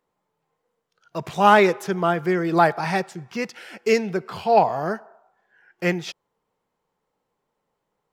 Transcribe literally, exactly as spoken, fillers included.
apply it to my very life. I had to get in the car and